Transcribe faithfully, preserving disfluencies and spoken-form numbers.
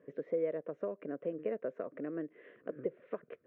att säga rätta sakerna och tänka rätta sakerna, men att de facto